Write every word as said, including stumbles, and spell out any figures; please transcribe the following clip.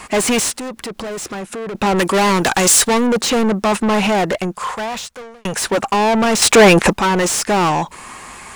As he stooped to place my food upon the ground, I swung the chain above my head and crashed the lynx with all my strength upon his skull.